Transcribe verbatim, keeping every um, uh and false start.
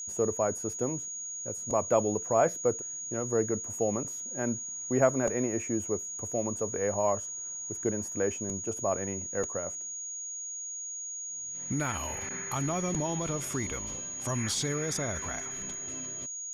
certified systems. That's about double the price, but you know, very good performance. And we haven't had any issues with performance of the A H R S with good installation in just about any aircraft. Now, another moment of freedom from Cirrus Aircraft.